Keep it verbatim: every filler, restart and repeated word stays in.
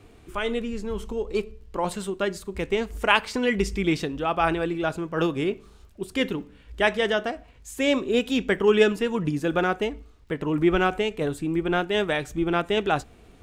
finally इसने उसको, एक प्रोसेस होता है जिसको कहते हैं फ्रैक्शनल डिस्टिलेशन, जो आप आने वाली क्लास में पढ़ोगे, उसके थ्रू क्या किया जाता है, सेम एक ही पेट्रोलियम से वो डीजल बनाते हैं, पेट्रोल भी बनाते हैं, केरोसिन भी बनाते हैं, वैक्स भी बनाते हैं, प्लास्टिक